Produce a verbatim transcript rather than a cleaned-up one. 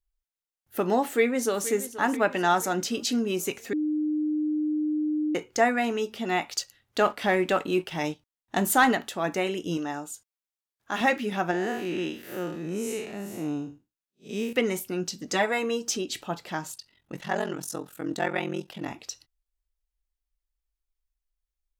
For more free resources, free resources and webinars on teaching music through visit do re mi connect dot co dot U K and sign up to our daily emails. I hope you have a You've been listening to the Do Re Mi Teach podcast with Helen Russell from Do Re Mi Connect.